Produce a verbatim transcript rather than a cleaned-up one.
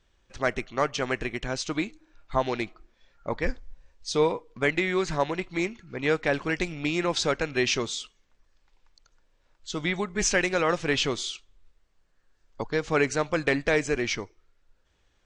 arithmetic, not geometric. It has to be harmonic. Okay, so when do you use harmonic mean? When you are calculating mean of certain ratios. So we would be studying a lot of ratios. Okay, for example, delta is a ratio.